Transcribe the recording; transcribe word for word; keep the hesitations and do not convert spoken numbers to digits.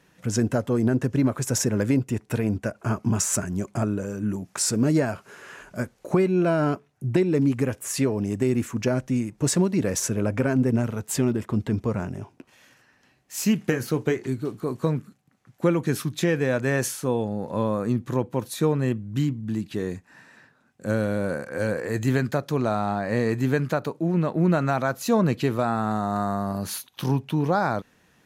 presentato in anteprima questa sera alle venti e trenta a Massagno al Lux. Maillard, eh, quella delle migrazioni e dei rifugiati possiamo dire essere la grande narrazione del contemporaneo? Sì, penso pe- con quello che succede adesso uh, in proporzioni bibliche uh, è diventato, la, è diventato una, una narrazione che va a strutturare